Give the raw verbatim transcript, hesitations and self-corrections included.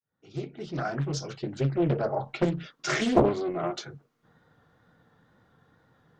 erheblichen Einfluss auf die Entwicklung der barocken Trio-Sonate.